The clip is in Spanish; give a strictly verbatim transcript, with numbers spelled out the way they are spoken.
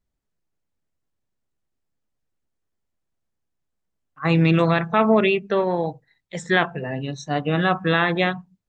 Ay, mi lugar favorito es la playa. O sea, yo en la playa.